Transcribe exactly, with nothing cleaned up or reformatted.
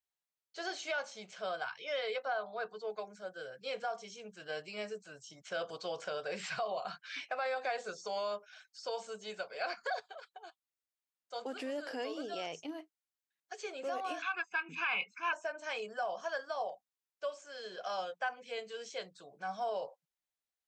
就是需要骑车啦，因为要不然我也不坐公车的人。你也知道，急性子的应该是指骑车不坐车的，你知道吗？要不然又开始说说司机怎么样。总我觉得之就是，可总之以耶，就是，因为而且你知道吗？对，因它的三菜，它的三菜一肉，它的肉都是呃当天就是现煮，然后